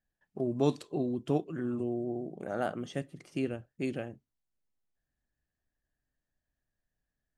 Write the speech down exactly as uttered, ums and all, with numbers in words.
وبطء وتقل و... لا مشاكل كتيرة كتيرة يعني.